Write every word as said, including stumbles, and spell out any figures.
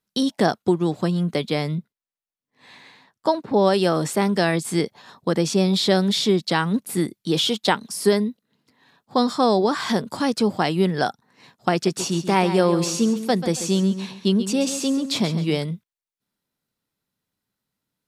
一个步入婚姻的人。公婆有三个儿子，我的先生是长子，也是长孙。婚后我很快就怀孕了，怀着期待又兴奋的心迎接新成员。